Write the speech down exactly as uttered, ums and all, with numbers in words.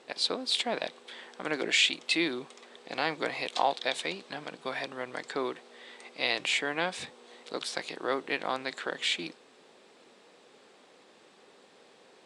Yeah, so let's try that. I'm going to go to sheet two, and I'm going to hit Alt F eight, and I'm going to go ahead and run my code. And sure enough, it looks like it wrote it on the correct sheet.